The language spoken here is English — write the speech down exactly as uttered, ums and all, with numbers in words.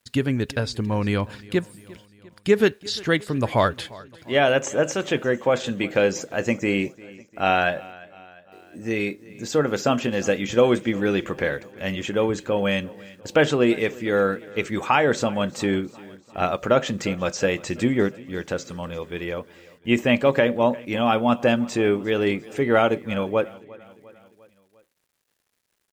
giving the testimonial. Give give it straight from the heart. Yeah, that's that's such a great question, because I think the uh, the the sort of assumption is that you should always be really prepared, and you should always go in, especially if you're if you hire someone to uh, a production team, let's say, to do your your testimonial video. You think, okay, well, you know, I want them to really figure out, you know, what